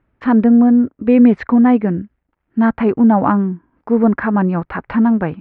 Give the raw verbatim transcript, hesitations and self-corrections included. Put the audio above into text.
सानदोंमोन बे मेचखौ नायगोन, नाथाय उनाव आं गुबुन खामानियाव थाबथानांबाय।